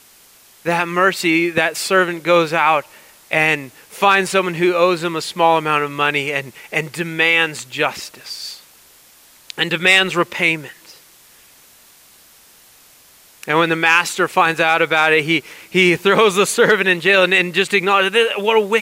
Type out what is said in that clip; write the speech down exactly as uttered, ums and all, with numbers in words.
that mercy, that servant goes out and finds someone who owes him a small amount of money and, and demands justice and demands repayment. And when the master finds out about it, he, he throws the servant in jail and, and just acknowledges, what a wicked